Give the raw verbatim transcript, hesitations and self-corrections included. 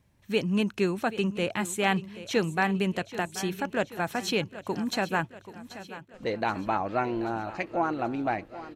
Viện Nghiên cứu và Kinh tế a sê an, trưởng ban biên tập tạp chí Pháp luật và Phát triển cũng cho rằng để đảm bảo rằng khách quan là minh bạch